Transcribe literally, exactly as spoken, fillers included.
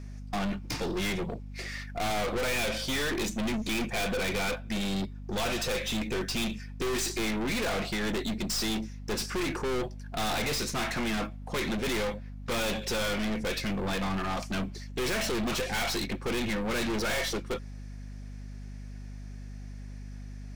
unbelievable. Uh, what I have here is the new gamepad that I got, the Logitech G thirteen. There's a readout here that you can see that's pretty cool. Uh, I guess it's not coming up quite in the video, but uh, maybe if I turn the light on or off now. There's actually a bunch of apps that you can put in here. What I do is I actually put